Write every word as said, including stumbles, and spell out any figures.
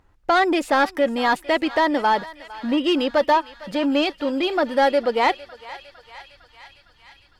भांडे साफ करने आस्तै बी धन्नवाद। मिगी निं पता जे में तुं'दी मददा दे बगैर